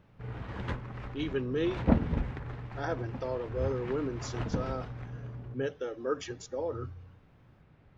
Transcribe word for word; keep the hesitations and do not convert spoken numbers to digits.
Even me, I haven't thought of other women since I met the merchant's daughter.